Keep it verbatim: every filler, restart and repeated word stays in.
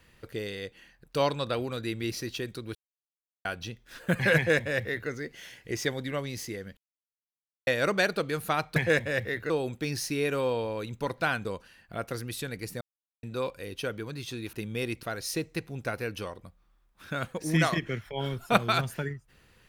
che torno da uno dei miei seicento duecento viaggi così, e siamo di nuovo insieme. eh, Roberto, abbiamo fatto un pensiero importante alla trasmissione che stiamo facendo, e cioè abbiamo deciso di fare in merito fare sette puntate al giorno. Una... sì sì, per forza, dobbiamo stare